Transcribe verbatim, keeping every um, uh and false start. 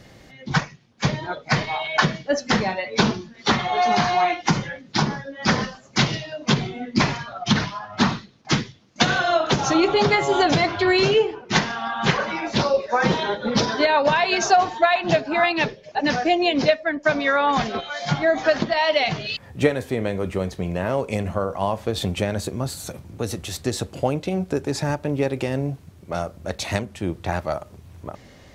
Okay, well, let's forget it. There's no point. So you think this is a victory? Yeah, why are you so frightened of hearing a, an opinion different from your own? You're pathetic. Janice Fiamengo joins me now in her office. And Janice, it must, was it just disappointing that this happened yet again? Uh, attempt to, to have a